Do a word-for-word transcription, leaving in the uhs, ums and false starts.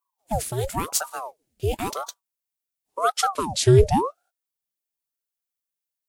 You'll find rocks among. He added. Richard then chimed in.